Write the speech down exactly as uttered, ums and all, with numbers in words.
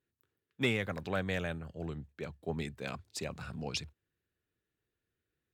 Niin, ekana tulee mieleen Olympiakomitea. Sieltähän voisi